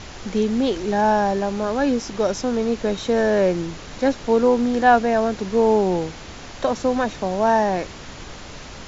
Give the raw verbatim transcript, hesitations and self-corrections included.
they make lah. Alamak, why you got so many question? Just follow me lah where I want to go. Talk so much for what?